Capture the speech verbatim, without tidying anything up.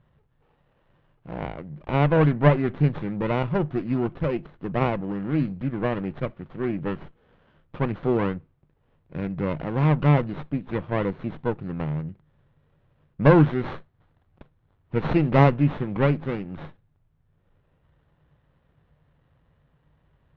Uh, I've already brought your attention, but I hope that you will take the Bible and read Deuteronomy chapter three, verse twenty-four, and, and uh, allow God to speak to your heart as He's spoken to mine. Moses has seen God do some great things.